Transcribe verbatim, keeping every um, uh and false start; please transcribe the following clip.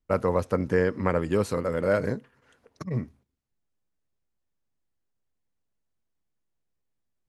Plato bastante maravilloso, la verdad, ¿eh?